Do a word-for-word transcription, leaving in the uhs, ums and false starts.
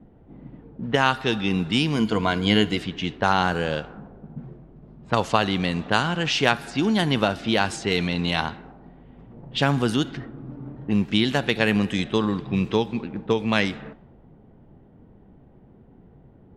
Dacă gândim într-o manieră deficitară sau falimentară, și acțiunea ne va fi asemenea. Și am văzut în pilda pe care Mântuitorul cum toc, tocmai